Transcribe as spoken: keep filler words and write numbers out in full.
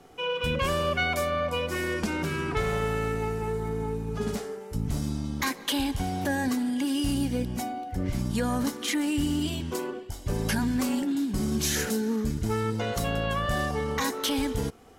I can't believe it. You're a dream coming true. I can't